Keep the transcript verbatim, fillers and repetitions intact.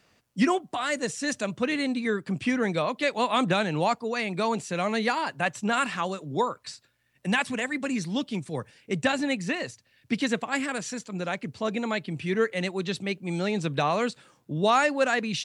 You don't buy the system, put it into your computer and go, okay, well, I'm done, and walk away and go and sit on a yacht. That's not how it works. And that's what everybody's looking for. It doesn't exist. Because if I had a system that I could plug into my computer and it would just make me millions of dollars, why would I be